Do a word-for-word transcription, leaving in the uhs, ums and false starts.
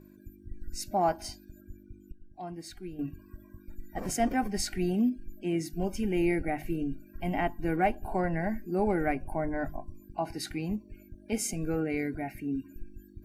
spots on the screen. At the center of the screen is multi-layer graphene, and at the right corner, lower right corner of the screen, is single layer graphene.